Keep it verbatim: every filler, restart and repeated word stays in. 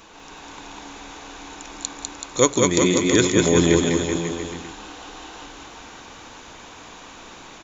Как умереть без мозга?